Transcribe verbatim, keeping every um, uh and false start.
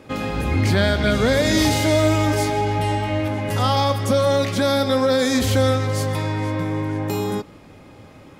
Generations after generations